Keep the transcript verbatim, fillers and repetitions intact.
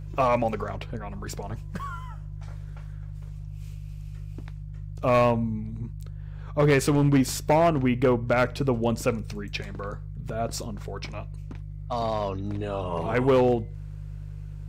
Uh, I'm on the ground. Hang on, I'm respawning. um, okay, so when we spawn, we go back to the one seven three chamber. That's unfortunate. Oh, no. I will